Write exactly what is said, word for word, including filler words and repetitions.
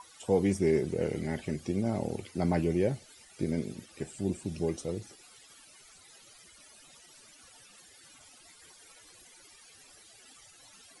hobbies de, de en Argentina, o la mayoría tienen que full fútbol, ¿sabes?